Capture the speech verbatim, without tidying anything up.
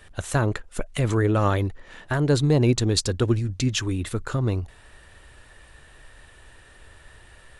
a thank for every line, and as many to Mister W. Didgweed for coming.